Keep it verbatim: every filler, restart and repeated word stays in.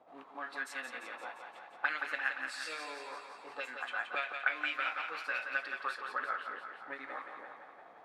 weren't doing Santa video, but I don't know if that happens, so it doesn't match, but I will leave, uh, I'll post a, an updated post for maybe more.